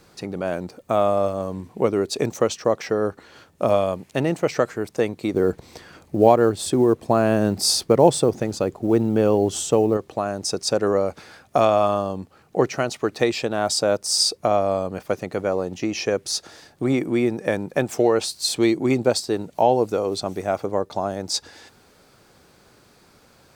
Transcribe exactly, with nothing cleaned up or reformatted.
demand, um, whether it's infrastructure, um, and infrastructure, think either water, sewer plants, but also things like windmills, solar plants, et cetera, um, or transportation assets. Um, if I think of L N G ships, we we and and forests, we we invest in all of those on behalf of our clients.